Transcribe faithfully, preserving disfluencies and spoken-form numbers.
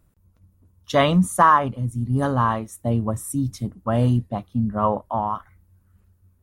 James sighed as he realized they were seated way back in row R.